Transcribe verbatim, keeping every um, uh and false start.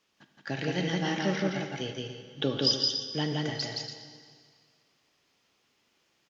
Carrer de Navarra Roberter, dos, plantes.